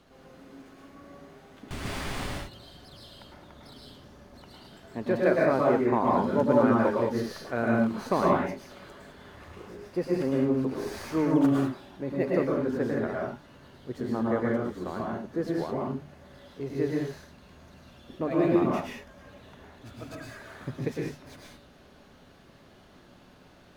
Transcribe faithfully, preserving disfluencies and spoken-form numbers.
And just outside the apartment, Rob and I have got this um, site. Just a sort of strewn, next to the Basilica, which is not the other site. This one is just not doing much.